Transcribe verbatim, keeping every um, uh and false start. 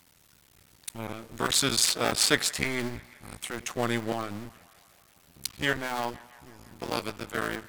Uh, verses uh, sixteen through twenty-one. Hear now, beloved, the very